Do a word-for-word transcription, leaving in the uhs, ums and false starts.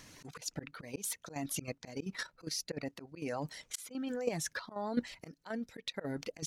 whispered Grace, glancing at Betty, who stood at the wheel, seemingly as calm and unperturbed as